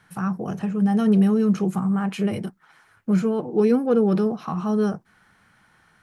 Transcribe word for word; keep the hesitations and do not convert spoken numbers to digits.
发火，他说难道你没有用厨房吗之类的。我说我用过的我都好好的